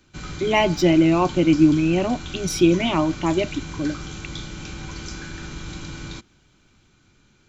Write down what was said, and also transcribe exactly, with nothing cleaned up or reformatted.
Legge le opere di Omero insieme a Ottavia Piccolo.